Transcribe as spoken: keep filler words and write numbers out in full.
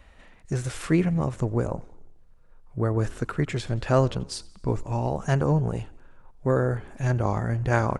is the freedom of the will, wherewith the creatures of intelligence, both all and only, were and are endowed.